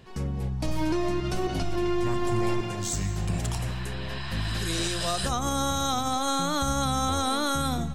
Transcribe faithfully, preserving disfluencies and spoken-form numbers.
Rewaga